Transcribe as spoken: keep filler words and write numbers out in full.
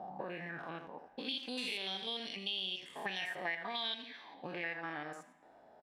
olyan alapok. Itt Új-Zélandon négy hanyaszfaj van, ugye van az